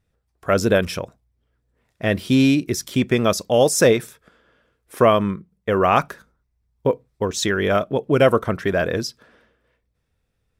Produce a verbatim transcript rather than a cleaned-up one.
presidential. And he is keeping us all safe from Iraq or Syria, whatever country that is.